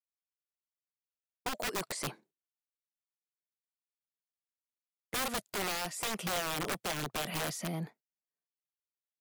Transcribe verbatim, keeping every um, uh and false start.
Luku yksi. Tervetuloa Sinclairin upeaan perheeseen.